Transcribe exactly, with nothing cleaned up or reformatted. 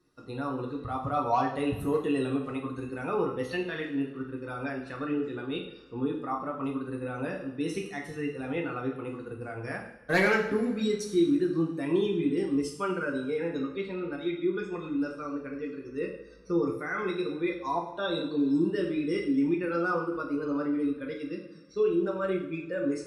பார்த்தீங்கன்னா உங்களுக்கு ப்ராப்பராக வால் டைல் ஃப்ளோர் டைல் எல்லாமே பண்ணி கொடுத்துருக்காங்க. ஒரு வெஸ்டர்ன் டாய்லெட் யூனிட் கொடுத்துருக்காங்க. அண்ட் ஷவர் யூனிட் எல்லாமே ரொம்பவே ப்ராப்பராக பண்ணி கொடுத்துருக்காங்க. பேசிக் ஆக்சசரிஸ் எல்லாமே நல்லாவே பண்ணி கொடுத்துருக்காங்க. அழகான டூ பிஹெச்கே வீடு, இதுவும் தனி வீடு, மிஸ் பண்ணுறாதீங்க. ஏன்னா இந்த லொக்கேஷனில் நிறைய டியூப்ளெக்ஸ் மாடல் வில்லாஸ்லாம் வந்து கிடைச்சிட்டு இருக்குது. ஸோ ஒரு ஃபேமிலிக்கு ரொம்பவே ஆப்டாக இருக்கும் இந்த வீடு. லிமிட்டடாக தான் வந்து பார்த்தீங்கன்னா இந்த மாதிரி வீடுகள் கிடைக்குது. ஸோ இந்த மாதிரி வீட்டை மிஸ்